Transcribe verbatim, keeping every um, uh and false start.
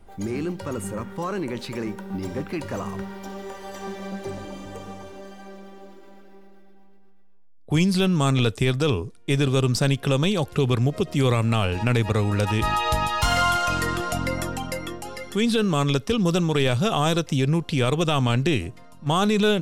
மேலும் பல சிறப்பான நிகழ்ச்சிகளை நீங்கள் கேட்கலாம். குயின்ஸ்லாந்து மாநில தேர்தல் எதிர்வரும் சனிக்கிழமை அக்டோபர் முப்பத்தி ஓராம் நாள் நடைபெற உள்ளது. குயின்ஸ்லாந்து மாநிலத்தில் முதன்முறையாக ஆயிரத்தி எண்ணூற்றி அறுபதாம் ஆண்டு மாநில